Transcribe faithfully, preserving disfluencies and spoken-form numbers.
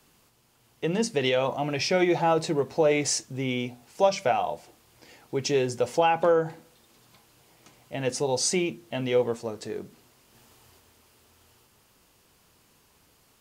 In this video, I'm going to show you how to replace the flush valve, which is the flapper and its little seat and the overflow tube.